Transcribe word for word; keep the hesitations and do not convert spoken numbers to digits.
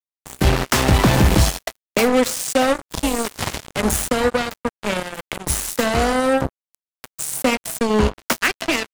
They were so cute and so well prepared and so sexy. I can't